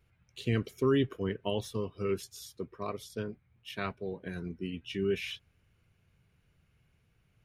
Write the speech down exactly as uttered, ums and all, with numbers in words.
Camp Three Point also hosts the Protestant chapel and the Jewish